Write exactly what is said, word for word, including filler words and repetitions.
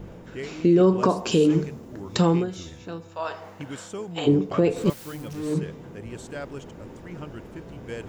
Lord Godking, Thomas Shelford, and Craig that he established a three hundred fifty bed